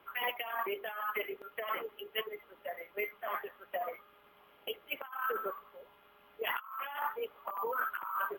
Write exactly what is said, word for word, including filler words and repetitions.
caricate, tasse, risociare, internet sociale, website sociale, একটি মাত্র লক্ষ্য যে আমরা যে খবর আমাদের